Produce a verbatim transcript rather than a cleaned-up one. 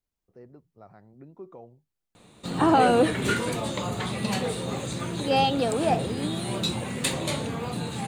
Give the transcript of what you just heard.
Tiên là thằng đứng cuối cùng. Ừ. Gan dữ vậy.